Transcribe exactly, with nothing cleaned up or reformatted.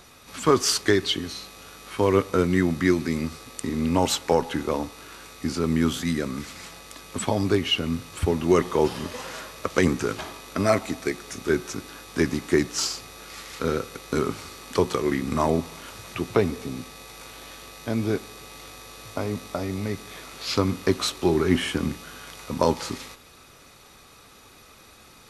First sketches for a new building in North Portugal is a museum, a foundation for the work of a painter, an architect that dedicates uh, uh, totally now to painting. And uh, I, I make some exploration about